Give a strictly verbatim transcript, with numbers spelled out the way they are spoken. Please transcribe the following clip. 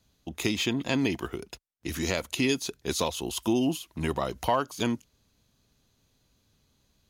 location, and neighborhood. If you have kids, it's also schools, nearby parks, and